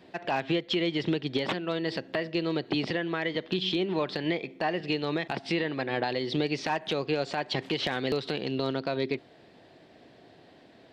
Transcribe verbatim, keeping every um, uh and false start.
काफी अच्छी रही, जिसमें कि जेसन रॉय ने सत्ताईस गेंदों में तीस रन मारे, जबकि शेन वॉटसन ने इकतालीस गेंदों में अस्सी रन बना डाले, जिसमें कि सात चौके और सात छक्के शामिल। दोस्तों इन दोनों का विकेट